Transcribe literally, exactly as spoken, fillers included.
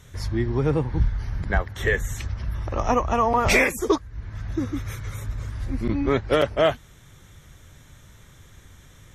Yes, we will. Now kiss. I don't, I don't, I don't want to. Kiss!